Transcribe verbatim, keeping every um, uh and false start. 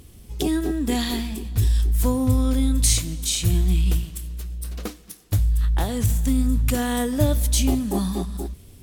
And I fall into jelly. I think I loved you more